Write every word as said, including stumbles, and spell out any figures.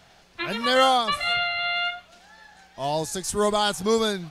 And they're off. All six robots moving